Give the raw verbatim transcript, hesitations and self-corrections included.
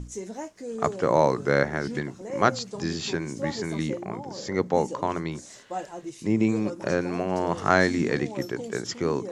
After all, there has been much decision recently on the Singapore economy needing a more highly educated and skilled